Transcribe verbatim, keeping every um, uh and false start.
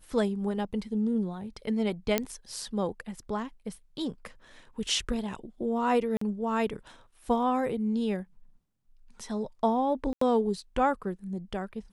flame went up into the moonlight, and then a dense smoke as black as ink, which spread out wider and wider, far and near, until all below was darker than the darkest